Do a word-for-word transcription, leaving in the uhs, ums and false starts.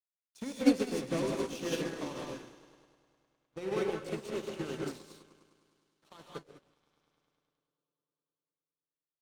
Two things that they both shared in common. They were intentionally curious.